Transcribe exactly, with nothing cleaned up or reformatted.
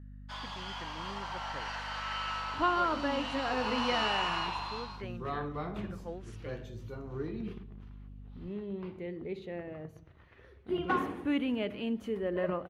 To be the meaning of the post. Paul Baker over here. Full of danger brown buns, to the whole state. The is done already. Mmm, delicious. I'm just putting it into the little